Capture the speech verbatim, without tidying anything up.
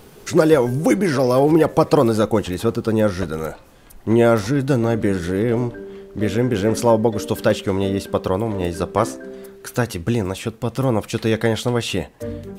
Налево выбежал, а у меня патроны закончились. Вот это неожиданно. Неожиданно бежим. Бежим, бежим. Слава богу, что в тачке у меня есть патроны, у меня есть запас. Кстати, блин, насчет патронов, что-то я, конечно, вообще